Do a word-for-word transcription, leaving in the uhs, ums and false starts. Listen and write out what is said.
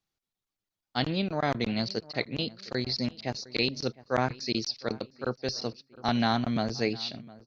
Onion routing is a technique for using cascades of proxies for the purpose of anonymization.